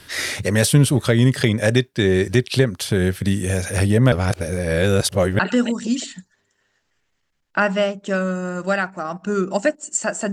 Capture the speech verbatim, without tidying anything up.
Jamen, jeg synes, Ukrainekrigen er lidt, øh, lidt glemt, øh, fordi herhjemme var det... Avec, euh, voilà quoi, un peu... En fait, ça, ça